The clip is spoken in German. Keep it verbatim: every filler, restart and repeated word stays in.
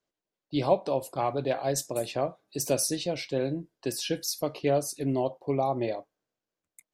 Die Hauptaufgabe der Eisbrecher ist das Sicherstellen des Schiffsverkehrs im Nordpolarmeer.